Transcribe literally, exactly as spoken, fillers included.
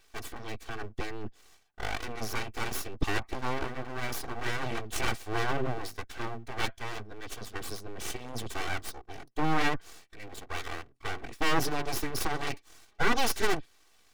That's really kind of been uh, in the zeitgeist and popular over the last little while. You have Jeff Rowe, who was the co-director of The Mitchells versus the Machines, which I absolutely adore, and he was a writer on Gravity Falls and all these things. So, like, all these kind of